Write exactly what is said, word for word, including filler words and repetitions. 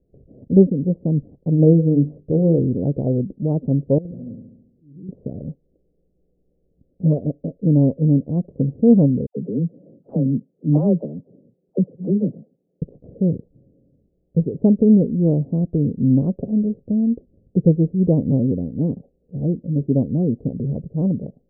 It isn't just some amazing story like I would watch unfold on a T V show, or, you know, in an action hero movie from Marvel. It's real. It's true. Is it something that you are happy not to understand? Because if you don't know, you don't know, right? And if you don't know, you can't be held accountable.